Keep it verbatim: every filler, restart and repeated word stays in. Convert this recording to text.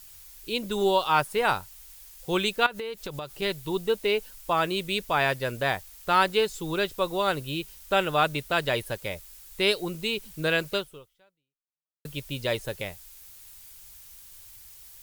हिंदुएं आसेआ होलिका दे चबक्खै दुद्ध ते पानी बी पाया जंदा ऐ तां जे सूरज भगवान गी धन्नवाद दित्ता जाई सकै ते उं'दी नरंतर सुरक्षा दी मेद कीती जाई सकै।